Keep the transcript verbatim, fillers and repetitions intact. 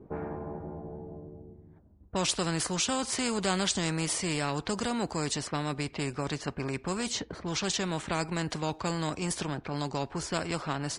Poštovani slušaoci, u današnjoj emisiji Autogram u kojoj će s vama biti Gorica Pilipović, slušat ćemo fragment vokalno-instrumentalnog opusa Johannes